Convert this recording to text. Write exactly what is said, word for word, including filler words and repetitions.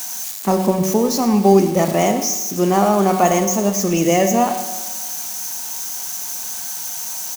El confús embull d'arrels donava una aparença de solidesa